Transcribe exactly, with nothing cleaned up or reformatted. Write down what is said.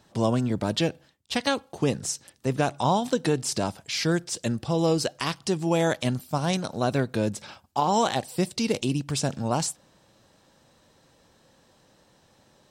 Blowing your budget? Check out Quince. They've got all the good stuff, shirts and polos, activewear, and fine leather goods, all at fifty to eighty percent less.